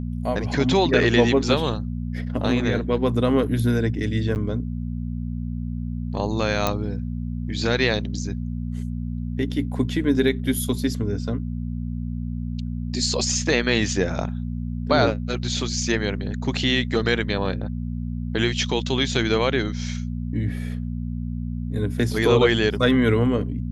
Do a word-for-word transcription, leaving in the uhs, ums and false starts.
Abi Hani kötü oldu hamburger elediğimiz babadır. ama. Hamburger Aynen. babadır ama üzülerek eleyeceğim ben. Vallahi abi. Üzer yani bizi. Peki cookie mi direkt düz sosis mi desem? Düz sosis de yemeyiz ya. Değil mi? Bayağıdır düz sosis yemiyorum ya. Cookie'yi gömerim ya ama ya. Öyle bir çikolatalıysa bir de var ya üf. Üf. Yani fast food Bayıla olarak bayıla yerim. saymıyorum ama